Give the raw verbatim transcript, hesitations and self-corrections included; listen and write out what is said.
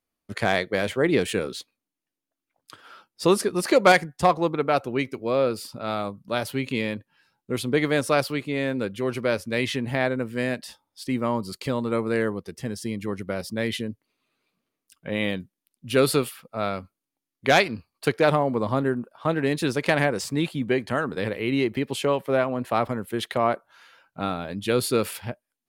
Kayak Bash radio shows. So let's go, let's go back and talk a little bit about the week that was uh, last weekend. There's some big events last weekend. The Georgia Bass Nation had an event. Steve Owens is killing it over there with the Tennessee and Georgia Bass Nation. And Joseph uh, Guyton took that home with one hundred, one hundred inches. They kind of had a sneaky big tournament. They had eighty-eight people show up for that one, five hundred fish caught. Uh, and Joseph